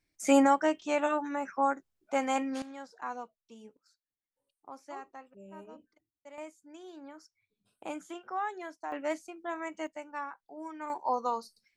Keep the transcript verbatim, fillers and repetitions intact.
sino que quiero mejor tener niños adoptivos. O sea, tal vez Ok. adopte tres niños. En cinco años tal vez simplemente tenga uno o dos,